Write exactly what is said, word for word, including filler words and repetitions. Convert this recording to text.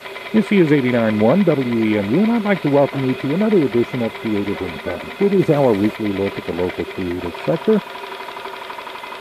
This is eighty-nine point one W E M U, and I'd like to welcome you to another edition of Creative Impact. It is our weekly look at the local creative sector.